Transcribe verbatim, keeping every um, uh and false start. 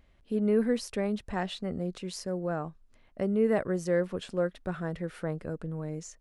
He knew her strange, passionate nature so well, and knew that reserve which lurked behind her frank, open ways.